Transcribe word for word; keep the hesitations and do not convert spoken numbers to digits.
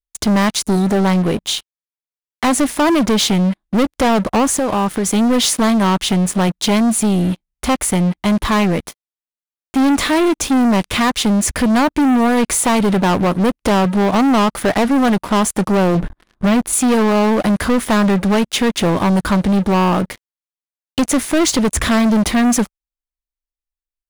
to match the either language. As a fun addition, RipDub also offers English slang options like Gen Z, Texan, and Pirate. The entire team at Captions could not be more excited about what RipDub will unlock for everyone across the globe, writes C O O and co-founder Dwight Churchill on the company blog. It's a first of its kind in terms of